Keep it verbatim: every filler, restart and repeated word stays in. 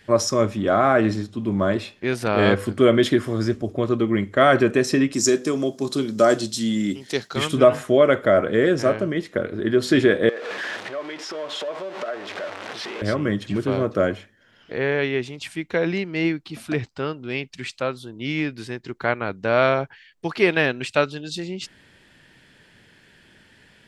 relação a viagens e tudo mais. É, Exato. futuramente que ele for fazer por conta do Green Card, até se ele quiser ter uma oportunidade de, de Intercâmbio, estudar né? fora, cara. É É, exatamente, cara. Ele, ou seja, é, realmente são só vantagens, cara. sim, sim, Realmente, de muitas fato. vantagens. É, e a gente fica ali meio que flertando entre os Estados Unidos, entre o Canadá, porque, né, nos Estados Unidos a gente